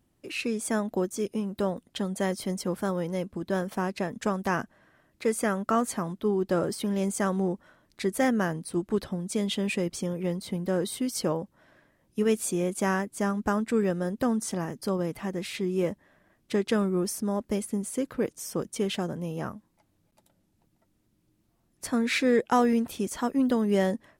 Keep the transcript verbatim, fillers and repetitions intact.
是一项国际运动，正在全球范围内不断发展壮大。这项高强度的训练项目旨在满足不同健身水平人群的需求。一位企业家将帮助人们动起来作为他的事业，这正如 Small Business Secrets 所介绍的那样。曾是奥运体操运动员，